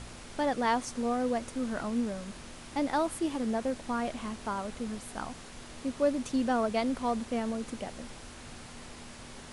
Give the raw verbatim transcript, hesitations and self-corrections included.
But at last Laura went to her own room, and Elsie had another quiet half hour to herself before the tea bell again called the family together.